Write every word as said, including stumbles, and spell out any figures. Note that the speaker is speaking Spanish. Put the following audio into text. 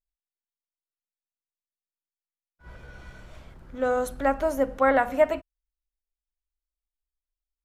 Los platos de Puebla, fíjate